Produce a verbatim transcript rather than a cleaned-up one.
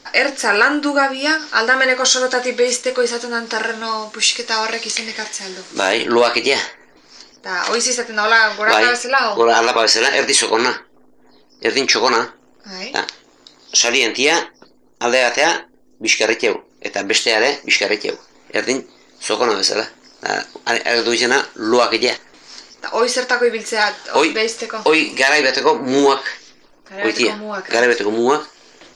Ertza, landu gabia, aldameneko sorotatik behizteko izaten den terreno puxketa horrek izenek hartzea aldo? Bai, loak egia. Eta, oiz izaten da, hola, gora bai, bezala? Gora aldapa bezala, erdi txokona. Erdin txokona. Bai. Sari entia, alde batea, bizkarreteu. Eta besteare, bizkarreteu. Erdin txokona bezala. Erdu izena, loak egia. Eta, oiz zertako ibiltzea, oiz behizteko? Oi, garaibeteko muak. Garaibeteko muak. Garaibeteko muak.